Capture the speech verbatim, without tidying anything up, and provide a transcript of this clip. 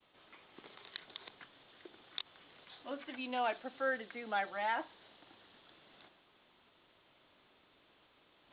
Most of you know I prefer to do my rasp